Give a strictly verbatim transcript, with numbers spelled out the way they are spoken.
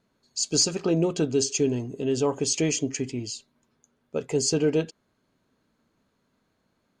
specifically noted this tuning in his orchestration treatise, but considered it